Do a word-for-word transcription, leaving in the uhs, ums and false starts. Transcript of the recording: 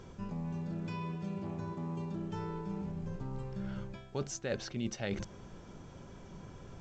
What steps can you take